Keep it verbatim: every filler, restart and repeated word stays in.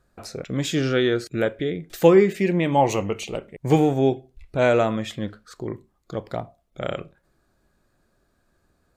Czy myślisz, że jest lepiej? W twojej firmie może być lepiej. w w w kropka p l a myślnik school kropka p l